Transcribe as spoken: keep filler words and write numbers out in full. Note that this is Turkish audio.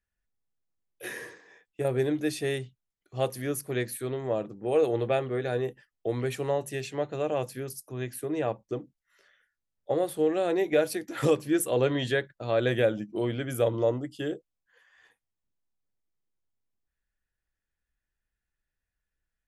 Ya benim de şey Hot Wheels koleksiyonum vardı. Bu arada onu ben böyle hani on beş on altı yaşıma kadar Hot Wheels koleksiyonu yaptım. Ama sonra hani gerçekten Hot Wheels alamayacak hale geldik. Öyle bir zamlandı ki.